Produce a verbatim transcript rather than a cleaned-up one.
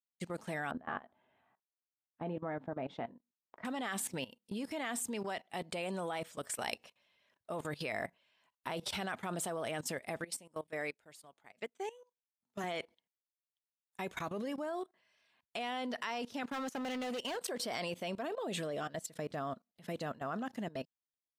super clear on that. I need more information. Come and ask me. You can ask me what a day in the life looks like over here. I cannot promise I will answer every single very personal, private thing, but I probably will. And I can't promise I'm going to know the answer to anything, but I'm always really honest if I don't, if I don't know. I'm not going to make